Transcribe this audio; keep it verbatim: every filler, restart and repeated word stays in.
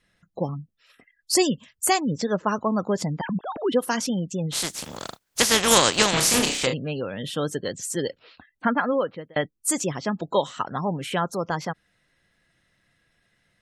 光。所以在你这个发光的过程当中，我就发现一件事情了，就是如果用心理学里面有人说这个是常常如果觉得自己好像不够好，然后我们需要做到像